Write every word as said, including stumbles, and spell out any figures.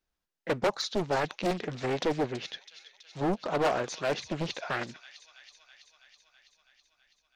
Er boxte weitgehend im Weltergewicht, wog aber als Leichtgewicht ein.